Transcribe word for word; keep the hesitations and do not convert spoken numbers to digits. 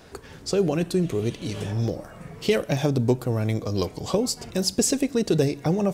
so I wanted to improve it even more. Here I have the book running on localhost, and specifically today I want to